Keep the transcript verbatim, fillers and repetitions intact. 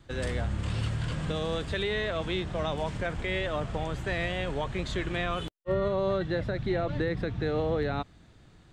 जाएगा। तो चलिए अभी थोड़ा वॉक करके और पहुंचते हैं वॉकिंग स्ट्रीट में। और तो जैसा कि आप देख सकते हो यहाँ